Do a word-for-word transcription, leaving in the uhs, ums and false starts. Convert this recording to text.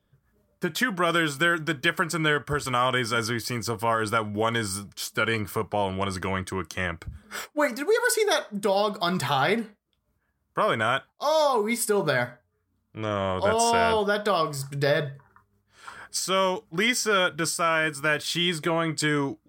The two brothers, they're the difference in their personalities, as we've seen so far, is that one is studying football and one is going to a camp. Wait, did we ever see that dog untied? Probably not. Oh, he's still there. No, that's oh, sad. Oh, that dog's dead. So Lisa decides that she's going to